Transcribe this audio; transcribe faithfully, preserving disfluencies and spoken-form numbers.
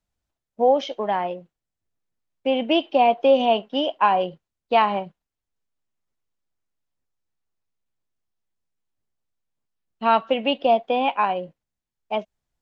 होश उड़ाए, फिर भी कहते हैं कि आए। क्या है? हाँ, फिर भी कहते हैं आए। ऐस-